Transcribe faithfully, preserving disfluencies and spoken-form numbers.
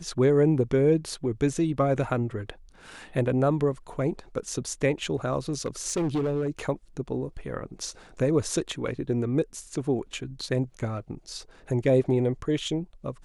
wherein the birds were busy by the hundred, and a number of quaint but substantial houses of singularly comfortable appearance. They were situated in the midst of orchards and gardens, and gave me an impression of